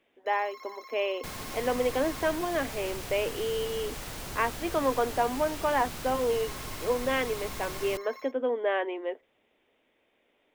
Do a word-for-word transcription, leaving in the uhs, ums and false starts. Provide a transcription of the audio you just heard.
dar como que el dominicano es tan buena gente y así como con tan buen corazón y unánimes también, más que todo unánimes.